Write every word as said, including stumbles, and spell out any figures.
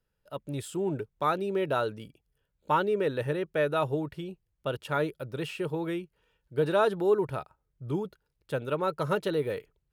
अपनी सूंड पानी में डाल दी, पानी में लहरें पैदा हो उठीं, परछाईं अदृश्य हो गई, गजराज बोल उठा, दूत, चन्द्रमा कहाँ चले गए